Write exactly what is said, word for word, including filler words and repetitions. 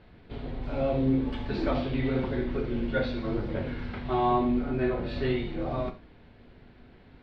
Um, discuss with you whether we're going to put them in the dressing room. Okay. Um, and then obviously. Uh,